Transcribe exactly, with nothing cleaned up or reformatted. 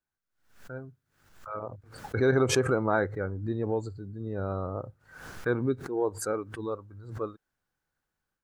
فاهم. آه، كده كده مش هيفرق معاك يعني، الدنيا باظت، الدنيا خربت، هو سعر الدولار بالنسبة